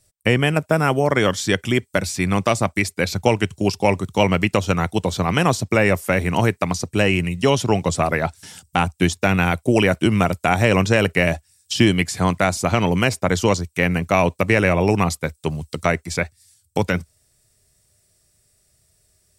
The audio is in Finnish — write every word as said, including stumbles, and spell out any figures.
Ei mennä tänään Warriorsia ja Clippersiin, ne on tasapisteissä kolmekymmentäkuusi kolmekymmentäkolme vitosena ja kutosena menossa playoffeihin, ohittamassa play-inin, jos runkosarja päättyisi tänään. Kuulijat ymmärtää, heillä on selkeä syy, miksi he on tässä. Hän on ollut mestarisuosikki ennen kautta, vielä ei olla lunastettu, mutta kaikki se potentiaali